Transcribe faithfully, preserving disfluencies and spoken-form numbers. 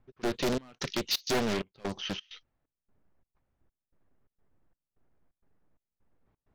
proteinimi artık yetiştiremiyorum tavuksuz.